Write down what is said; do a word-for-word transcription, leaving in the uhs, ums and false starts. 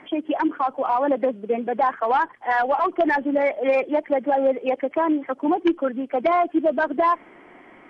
شێتی ئەم خاک و ئاوە لە دەست بدەن بەداخەوە و ئەو تەنازولە یەک لە دوای یەکەکانی حکوومەتی کوردی کە دایەتی بە بەغدا